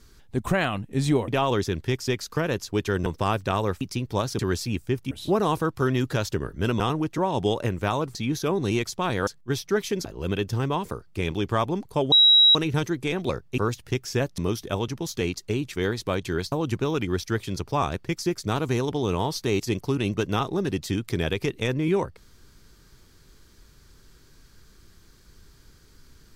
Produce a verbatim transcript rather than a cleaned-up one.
The crown is yours. Dollars in Pick Six credits, which are no five dollars eighteen plus to receive fifty. One offer per new customer. Minimum non-withdrawable and valid use only. Expires. Restrictions. A limited time offer. Gambling problem? Call one eight hundred gambler. First pick set. Most eligible states. Age varies by jurisdiction. Eligibility restrictions apply. Pick Six not available in all states, including but not limited to Connecticut and New York.